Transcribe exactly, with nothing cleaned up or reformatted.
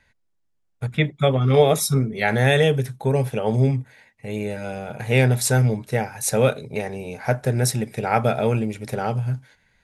أكيد طبعا. هو أصلا يعني هي لعبة الكورة في العموم، هي هي نفسها ممتعة، سواء يعني حتى الناس اللي بتلعبها أو اللي مش بتلعبها.